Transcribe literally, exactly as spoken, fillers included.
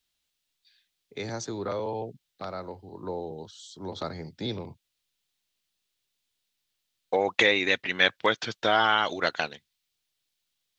Es asegurado para los, los, los argentinos. Ok, de primer puesto está Huracanes.